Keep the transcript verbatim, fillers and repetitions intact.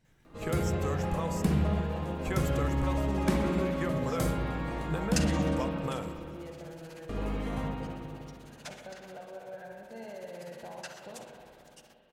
Kjølstølsplassen, Kjølstølsplassen ligger under Gjømle, nemmen Jordvatnet.